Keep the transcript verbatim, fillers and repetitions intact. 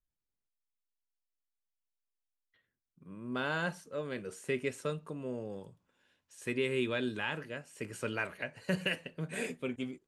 Más o menos. Sé que son como series igual largas. Sé que son largas. Porque